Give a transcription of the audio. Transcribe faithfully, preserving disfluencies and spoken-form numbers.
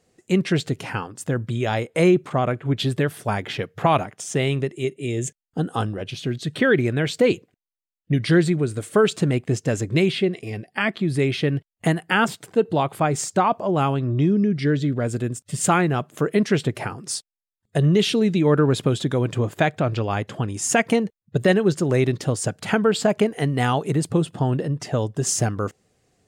interest accounts, their B I A product, which is their flagship product, saying that it is an unregistered security in their state. New Jersey was the first to make this designation and accusation and asked that BlockFi stop allowing new New Jersey residents to sign up for interest accounts. Initially, the order was supposed to go into effect on July twenty-second, but then it was delayed until September second, and now it is postponed until December.